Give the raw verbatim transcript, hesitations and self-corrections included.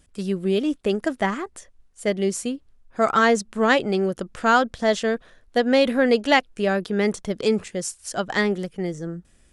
"Do you really think of that?" said Lucy, her eyes brightening with a proud pleasure that made her neglect the argumentative interests of Anglicanism.